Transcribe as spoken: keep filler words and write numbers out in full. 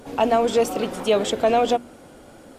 Она уже среди девушек, она уже